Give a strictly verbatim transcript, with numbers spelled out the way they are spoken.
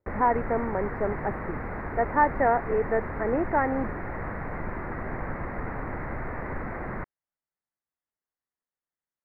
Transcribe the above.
धारितं मञ्चम् अस्ति। तथा च एतत् अनेकानि